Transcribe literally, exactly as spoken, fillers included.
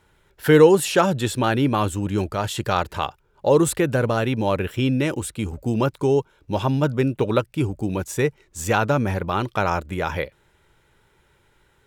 فیروز شاہ جسمانی معذوریوں کا شکار تھا اور اس کے درباری مورخین نے اس کی حکومت کو محمد بن تغلق کی حکومت سے زیادہ مہربان قرار دیا ہے۔